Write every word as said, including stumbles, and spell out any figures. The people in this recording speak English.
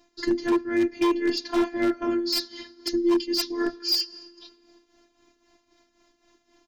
contemporary painters taught Aragonés to make his works.